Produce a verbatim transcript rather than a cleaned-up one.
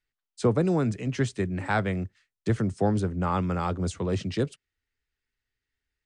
So if anyone's interested in having different forms of non-monogamous relationships,